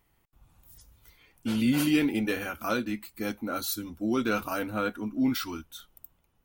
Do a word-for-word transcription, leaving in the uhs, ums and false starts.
Lilien in der Heraldik gelten als Symbol der Reinheit und Unschuld.